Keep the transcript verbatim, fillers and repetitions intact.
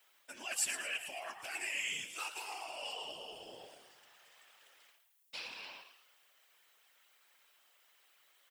And let's hear it for Benny the Bull!